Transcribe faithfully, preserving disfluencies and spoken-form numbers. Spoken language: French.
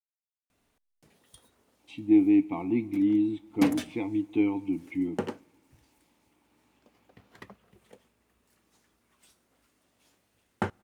Considéré par l'Église comme serviteur de Dieu.